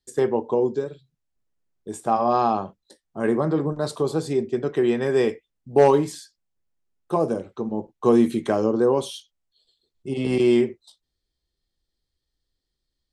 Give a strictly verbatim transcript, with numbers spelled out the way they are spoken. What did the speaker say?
este vocoder, estaba averiguando algunas cosas y entiendo que viene de voice coder, como codificador de voz. Y